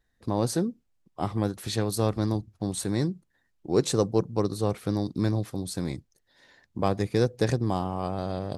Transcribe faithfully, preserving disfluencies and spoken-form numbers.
مواسم. احمد الفيشاوي ظهر منهم في موسمين، واتش دبور برضه ظهر فينهم- منهم في موسمين. بعد كده اتاخد مع